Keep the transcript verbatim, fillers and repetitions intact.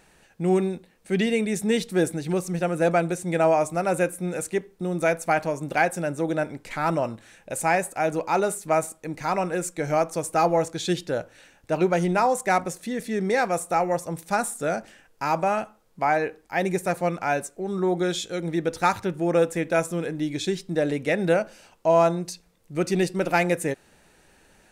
Nun, für diejenigen, die es nicht wissen, ich musste mich damit selber ein bisschen genauer auseinandersetzen, es gibt nun seit zweitausenddreizehn einen sogenannten Kanon. Es heißt also, alles, was im Kanon ist, gehört zur Star Wars Geschichte. Darüber hinaus gab es viel, viel mehr, was Star Wars umfasste, aber weil einiges davon als unlogisch irgendwie betrachtet wurde, zählt das nun in die Geschichten der Legende und wird hier nicht mit reingezählt.